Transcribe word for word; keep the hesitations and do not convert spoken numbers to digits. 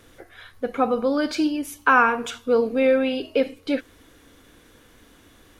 The probabilities and will vary if different